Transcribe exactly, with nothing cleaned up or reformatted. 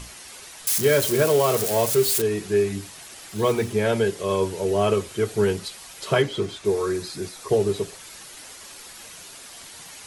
Yes, we had a lot of Office. They they run the gamut of a lot of different types of stories. It's called as a